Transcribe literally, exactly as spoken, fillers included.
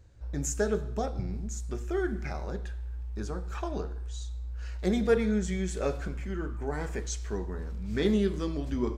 Instead of buttons, the third palette is our colors. Anybody who's used a computer graphics program, many of them will do a